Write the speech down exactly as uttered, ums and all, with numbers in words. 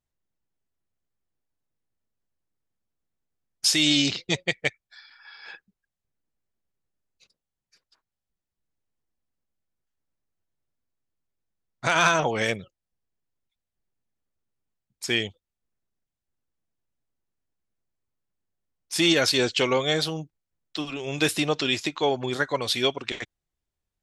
Sí, ah, bueno, sí. Sí, así es. Cholón es un, tur- un destino turístico muy reconocido porque